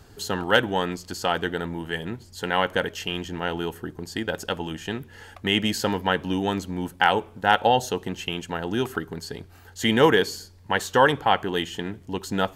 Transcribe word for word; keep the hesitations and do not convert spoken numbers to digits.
Some red ones decide they're going to move in, so now I've got a change in my allele frequency. That's evolution. Maybe some of my blue ones move out. That also can change my allele frequency. So you notice my starting population looks nothing